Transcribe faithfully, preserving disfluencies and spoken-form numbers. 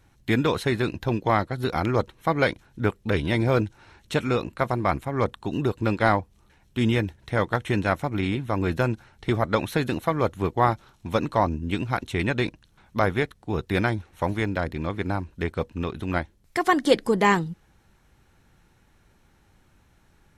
tiến độ xây dựng thông qua các dự án luật, pháp lệnh được đẩy nhanh hơn, chất lượng các văn bản pháp luật cũng được nâng cao. Tuy nhiên, theo các chuyên gia pháp lý và người dân thì hoạt động xây dựng pháp luật vừa qua vẫn còn những hạn chế nhất định. Bài viết của Tiến Anh, phóng viên Đài Tiếng nói Việt Nam đề cập nội dung này. Các văn kiện của Đảng